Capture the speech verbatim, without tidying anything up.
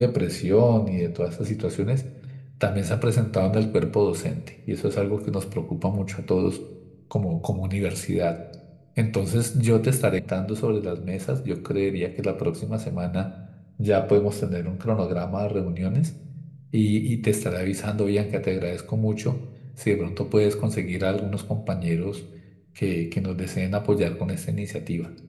depresión y de todas estas situaciones también se han presentado en el cuerpo docente y eso es algo que nos preocupa mucho a todos como, como universidad. Entonces yo te estaré dando sobre las mesas. Yo creería que la próxima semana ya podemos tener un cronograma de reuniones y, y te estaré avisando, Bianca, te agradezco mucho. Si de pronto puedes conseguir a algunos compañeros que, que nos deseen apoyar con esta iniciativa.